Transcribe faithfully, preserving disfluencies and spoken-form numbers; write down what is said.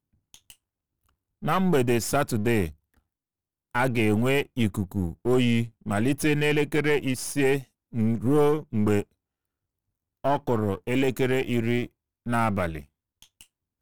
Na mgbede Satọde, a ga-enwe ikuku oyi malite n'elekere ise ruo mgbe ọ kụrụ elekere iri n'abalị.